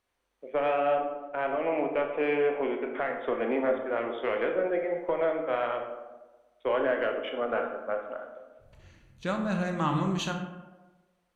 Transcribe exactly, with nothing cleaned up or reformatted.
و الان مدت حدود پنج سال نیم هست که در استرالیا زندگی میکنم و سوالی اگر باشه من در خدمتتون هستم. جناب مهرانی ممنون میشم.